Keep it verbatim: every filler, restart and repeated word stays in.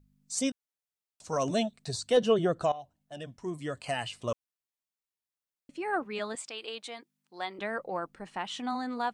See for a link to schedule your call and improve your cash flow. If you're a real estate agent, lender, or professional in love